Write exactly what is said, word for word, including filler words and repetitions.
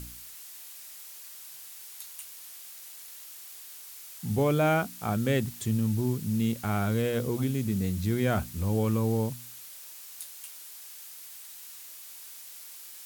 Bọ́lá Ahmed Tinubu ni ààrẹ orílẹ̀-èdè Nàìjíríà lọ́wọ́lọ́wọ́.